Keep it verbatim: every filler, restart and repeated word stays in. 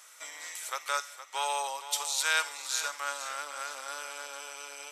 فقط با تو زمزمه